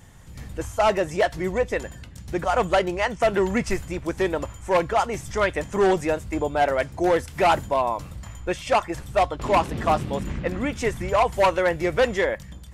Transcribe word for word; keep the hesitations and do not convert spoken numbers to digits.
The saga's yet to be written. The god of lightning and thunder reaches deep within him for a godly strength and throws the unstable matter at Gorr's god bomb. The shock is felt across the cosmos and reaches the Allfather and the Avenger.